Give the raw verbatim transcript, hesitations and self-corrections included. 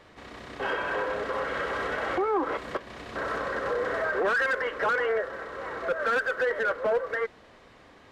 Woo. We're going to be gunning the third division of both Navy.